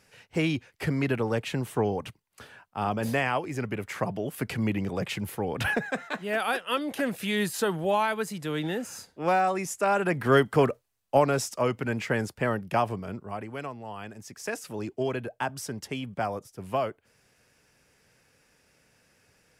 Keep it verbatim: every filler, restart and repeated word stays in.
He committed election fraud. Um, and now he's in a bit of trouble for committing election fraud. yeah, I, I'm confused. So why was he doing this? Well, he started a group called Honest, Open and Transparent Government, right? He went online and successfully ordered absentee ballots to vote.